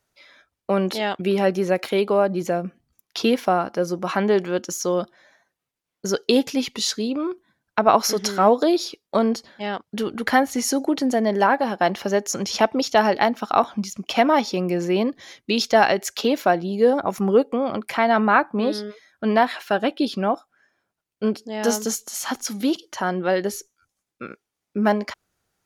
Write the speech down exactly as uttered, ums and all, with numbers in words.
Und ja. wie halt dieser Gregor, dieser Käfer, der so behandelt wird, ist so, so eklig beschrieben, aber auch so mhm. traurig. Und ja. du, du kannst dich so gut in seine Lage hereinversetzen. Und ich habe mich da halt einfach auch in diesem Kämmerchen gesehen, wie ich da als Käfer liege, auf dem Rücken und keiner mag mich. Mhm. Und nachher verrecke ich noch. Und ja. das, das, das hat so wehgetan, weil das, man kann